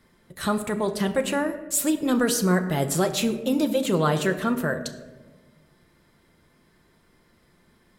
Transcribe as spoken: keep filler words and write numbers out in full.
Comfortable temperature? Sleep Number smart beds let you individualize your comfort.